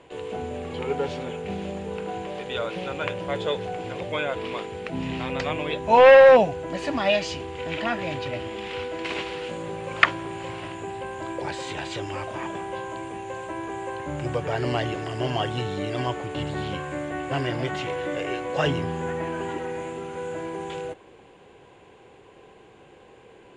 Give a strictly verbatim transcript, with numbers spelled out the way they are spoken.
Oh, Mister Mayashi, and carry and check. What's your summer? Babana, my mamma, ye, and my cookie, I'm a meet quiet.